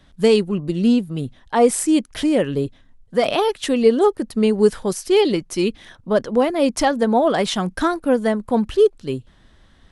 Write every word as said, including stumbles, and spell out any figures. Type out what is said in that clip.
they will believe me. I see it clearly. They actually look at me with hostility, but when I tell them all, I shall conquer them completely.